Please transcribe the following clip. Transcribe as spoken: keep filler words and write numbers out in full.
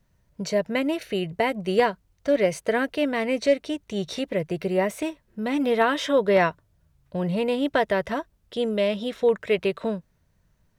जब मैंने फीडबैक दिया तो रेस्तरां के मैनेजर की तीखी प्रतिक्रिया से मैं निराश हो गया। उन्हें नहीं पता था कि मैं ही फूड क्रिटिक हूँ।